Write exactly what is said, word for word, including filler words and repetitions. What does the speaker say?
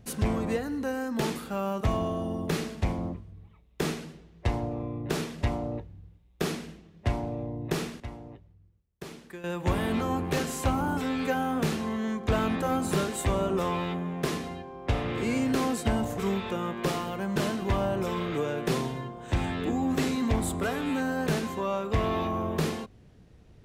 Muy bien de mojado. Qué bueno que salgan plantas del suelo y nos dé fruta para en el vuelo. Luego pudimos prender el fuego.